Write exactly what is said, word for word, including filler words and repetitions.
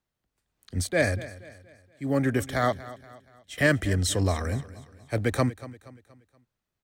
Instead, he wondered if Tau, champion Solarin, had become